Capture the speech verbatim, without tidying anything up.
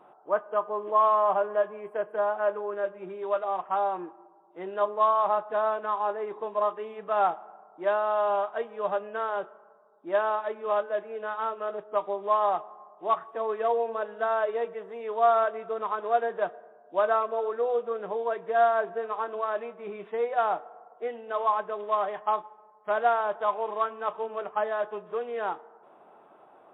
واتقوا الله الذي تساءلون به والأرحام إن الله كان عليكم رقيبا. يا أيها الناس يا أيها الذين آمنوا اتقوا الله واخشوا يوما لا يجزي والد عن ولده ولا مولود هو جاز عن والده شيئا إن وعد الله حق فلا تغرنكم الحياة الدنيا